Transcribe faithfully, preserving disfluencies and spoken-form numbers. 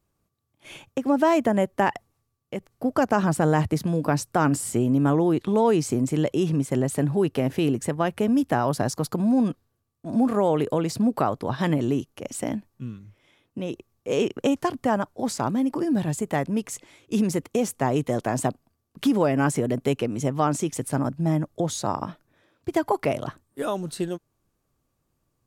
Eikö mä väitän, että, että kuka tahansa lähtisi mun kanssa tanssiin, niin mä loisin sille ihmiselle sen huikean fiiliksen, vaikka ei mitään osaisi, koska mun, mun rooli olisi mukautua hänen liikkeeseen. Mm. Niin ei, ei tarvitse aina osaa. Mä en niin kuin ymmärrä sitä, että miksi ihmiset estää itseltänsä kivojen asioiden tekemisen, vaan siksi, että sanoo, että mä en osaa. Pitää kokeilla. Joo, mutta siinä on